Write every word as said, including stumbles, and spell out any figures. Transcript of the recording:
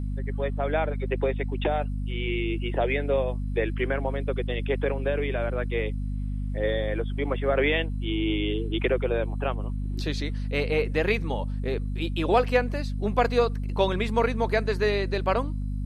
de que puedes hablar, de que te puedes escuchar y, y sabiendo del primer momento que, te, que esto era un derbi, la verdad que eh, lo supimos llevar bien y, y creo que lo demostramos, ¿no? Sí, sí. Eh, eh, de ritmo, eh, igual que antes, un partido con el mismo ritmo que antes de, del parón.